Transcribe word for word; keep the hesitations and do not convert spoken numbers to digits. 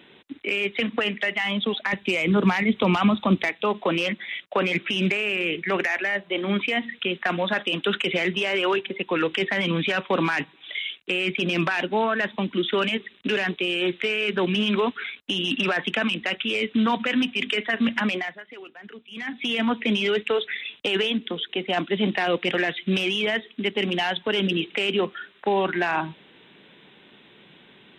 eh, se encuentra ya en sus actividades normales. Tomamos contacto con él con el fin de lograr las denuncias, que estamos atentos que sea el día de hoy que se coloque esa denuncia formal. Eh, sin embargo, las conclusiones durante este domingo y, y básicamente aquí es no permitir que estas amenazas se vuelvan rutina. Sí hemos tenido estos eventos que se han presentado, pero las medidas determinadas por el Ministerio, por la